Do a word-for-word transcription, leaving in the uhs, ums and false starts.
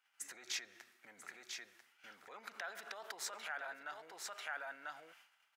ستريتشد ممبرين. ويمكن تعريف التوتر السطحي على أنه السطحي على أنه